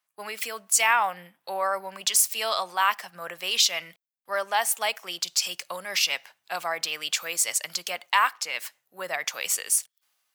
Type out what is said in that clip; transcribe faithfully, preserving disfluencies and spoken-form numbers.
When we feel down or when we just feel a lack of motivation, we're less likely to take ownership of our daily choices and to get active with our choices.